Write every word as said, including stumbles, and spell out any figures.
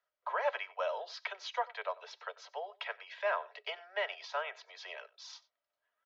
Gravity wells constructed on this principle can be found in many science museums.